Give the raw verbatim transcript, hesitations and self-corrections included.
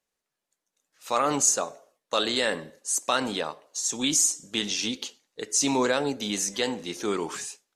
Fransa, Ṭṭalyan, Spanya, Swis, Biljik d timura i d-yezgan di Turuft.